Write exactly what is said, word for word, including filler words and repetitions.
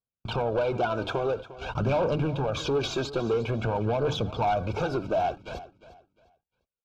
our way down the toilet. Uh, they all enter into our sewage system. They enter into our water supply because of that.